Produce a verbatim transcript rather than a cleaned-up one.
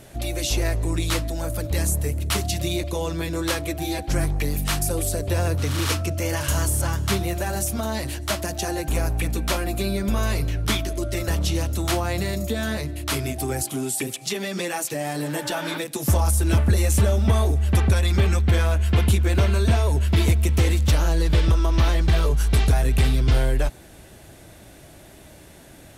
Give share kudiye tu hai fantastic khichdi hai call mainu lagdi attractive so seductive ni ek tera hasa mine dala smile pata chal gaya ke tu ban gayi mine beat utte nachiya tu wine and dine tini tu exclusive jive mera style na jami me tu fast na play slow mo tu kari mainu pyar but keep it on the low ni ek teri chal ve mama mind blow tu kar gayi murder